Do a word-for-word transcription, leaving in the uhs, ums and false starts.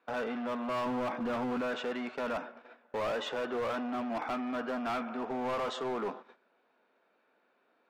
إلا الله وحده لا شريك له وأشهد أن محمدا عبده ورسوله